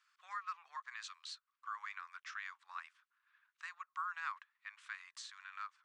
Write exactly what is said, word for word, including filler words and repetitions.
or little organisms growing on the tree of life. They would burn out and fade soon enough.